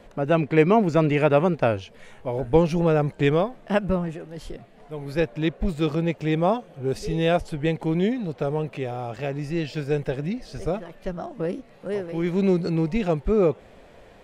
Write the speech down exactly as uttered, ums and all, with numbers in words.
Madame Clément vous en dira davantage. Alors, bonjour Madame Clément. Ah, bonjour monsieur. Donc, vous êtes l'épouse de René Clément, le cinéaste bien connu, notamment qui a réalisé Jeux interdits, c'est ça? Exactement, oui. oui, oui. Pouvez-vous nous, nous dire un peu